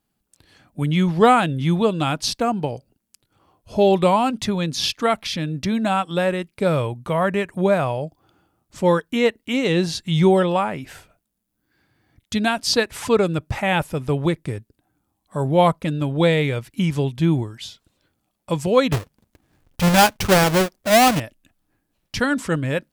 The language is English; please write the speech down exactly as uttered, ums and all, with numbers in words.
When you run, you will not stumble. Hold on to instruction, do not let it go. Guard it well, for it is your life. Do not set foot on the path of the wicked, or walk in the way of evildoers. Avoid it. Do not travel on it. Turn from it